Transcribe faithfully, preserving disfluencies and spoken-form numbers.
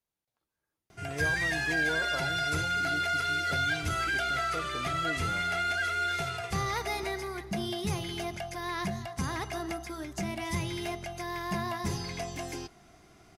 Herman Gowa à Hambourg, il étudie à Munich et s'installe comme millionnaire.